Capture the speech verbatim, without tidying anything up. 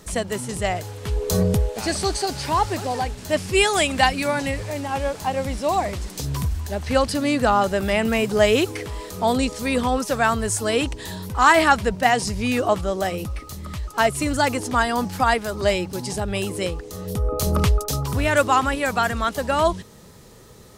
said this is it. It just looks so tropical, like the feeling that you're in a, in at, a, at a resort. It appealed to me, uh, the man-made lake, only three homes around this lake. I have the best view of the lake. Uh, it seems like it's my own private lake, which is amazing. We had Obama here about a month ago.